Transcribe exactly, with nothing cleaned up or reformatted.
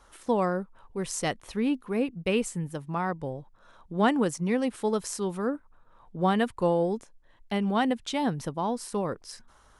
floor were set three great basins of marble. One was nearly full of silver, one of gold, and one of gems of all sorts.